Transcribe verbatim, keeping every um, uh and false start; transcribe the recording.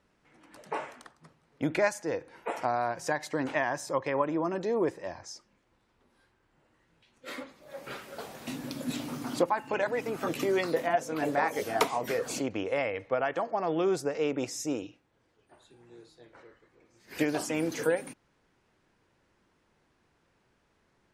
You guessed it. Uh, sex string S. Okay, what do you want to do with S? So if I put everything from Q into S and then back again, I'll get C B A. But I don't want to lose the A B C. Do the same trick?